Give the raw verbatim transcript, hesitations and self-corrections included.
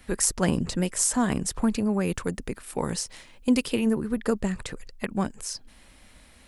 explained to make signs pointing away toward the big forest, indicating that we would go back to it at once.